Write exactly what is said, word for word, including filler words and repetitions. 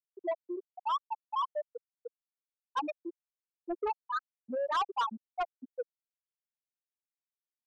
અને